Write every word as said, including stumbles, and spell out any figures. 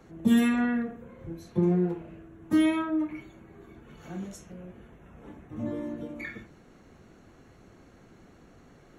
Understood.